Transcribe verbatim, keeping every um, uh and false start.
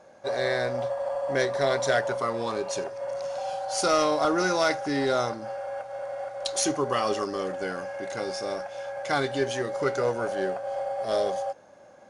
and make contact if I wanted to. So I really like the um, super browser mode there, because uh, it kind of gives you a quick overview of